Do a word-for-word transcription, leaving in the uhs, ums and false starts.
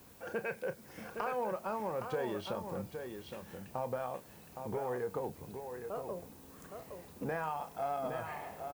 I want I want to tell you something. Tell you something about, about Gloria Copeland. Gloria Copeland. Uh-oh. Uh-oh. Now. Uh, now uh,